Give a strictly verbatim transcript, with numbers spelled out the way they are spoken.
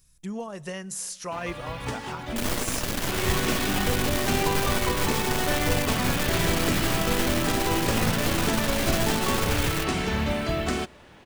Do I then strive after happiness?